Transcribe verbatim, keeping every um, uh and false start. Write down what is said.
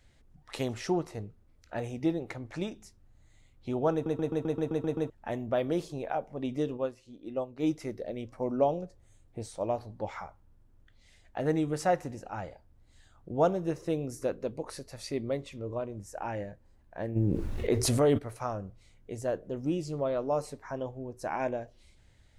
became shortened and he didn't complete, he wanted, and by making it up, what he did was he elongated and he prolonged his Salat al-Duha. And then he recited this ayah. One of the things that the books of tafsir mention regarding this ayah, and it's very profound, is that the reason why Allah subhanahu wa ta'ala